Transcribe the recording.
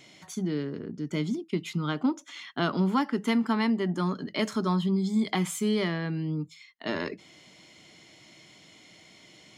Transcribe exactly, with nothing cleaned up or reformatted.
De, de ta vie que tu nous racontes, euh, on voit que tu aimes quand même d'être dans, être dans une vie assez... Euh, euh,